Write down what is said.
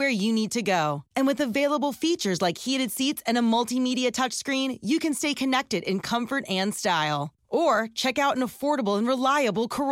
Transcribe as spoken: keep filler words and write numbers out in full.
where you need to go. And with available features like heated seats and a multimedia touchscreen, you can stay connected in comfort and style. Or check out an affordable and reliable Corolla.